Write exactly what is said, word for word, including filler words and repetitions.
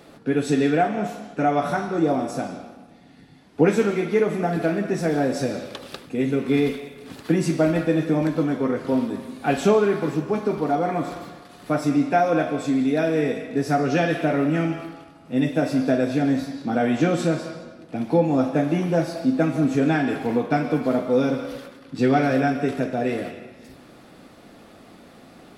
pero celebramos trabajando y avanzando. Por eso lo que quiero fundamentalmente es agradecer, que es lo que principalmente en este momento me corresponde. Al Sodre, por supuesto, por habernos facilitado la posibilidad de desarrollar esta reunión en estas instalaciones maravillosas, tan cómodas, tan lindas y tan funcionales, por lo tanto, para poder llevar adelante esta tarea.